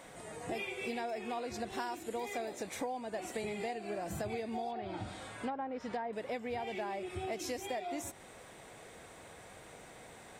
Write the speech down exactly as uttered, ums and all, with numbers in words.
you know, acknowledge the past, but also it's a trauma that's been embedded with us. So we are mourning, not only today, but every other day. It's just that this